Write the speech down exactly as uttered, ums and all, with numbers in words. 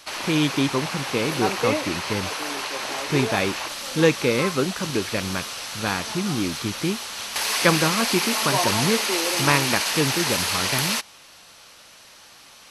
thì chị vẫn không kể được câu chuyện trên. Tuy vậy, lời kể vẫn không được rành mạch và thiếu nhiều chi tiết. Trong đó chi tiết quan trọng nhất mang đặc trưng của dòng họ Rắn.